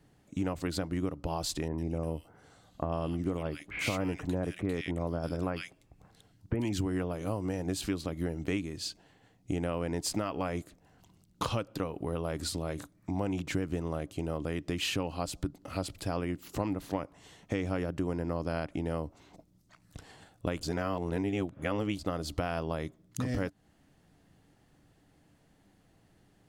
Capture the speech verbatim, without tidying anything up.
you know, for example, you go to Boston, you know, um, you go to like Tryon, Connecticut and all that. And like Benny's where you're like, oh man, this feels like you're in Vegas, you know, and it's not like cutthroat where like it's like money driven, like, you know, they, they show hospi- hospitality from the front. Hey, how y'all doing and all that, you know, like in Allen, and Allenby's not as bad, like compared.